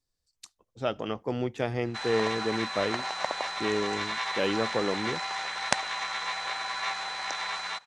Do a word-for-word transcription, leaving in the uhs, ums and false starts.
o sea, conozco mucha gente de mi país que, que ha ido a Colombia